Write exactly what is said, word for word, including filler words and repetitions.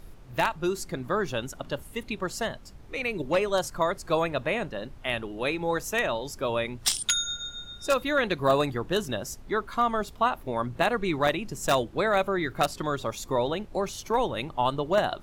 That boosts conversions up to fifty percent, meaning way less carts going abandoned and way more sales going... So if you're into growing your business, your commerce platform better be ready to sell wherever your customers are scrolling or strolling on the web.